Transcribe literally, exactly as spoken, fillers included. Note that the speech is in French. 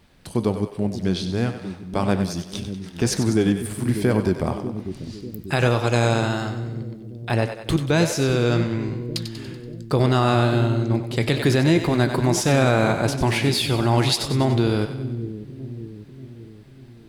trop dans votre monde imaginaire par la musique. Qu'est-ce que vous avez voulu faire au départ ? Alors, à la, à la toute base, euh, quand on a, donc, il y a quelques années, quand on a commencé à, à se pencher sur l'enregistrement de,